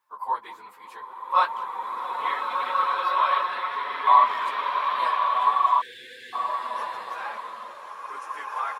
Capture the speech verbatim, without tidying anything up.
record these in the future. But you're gonna do it this way. Um, yeah. Um, what's a good podcast?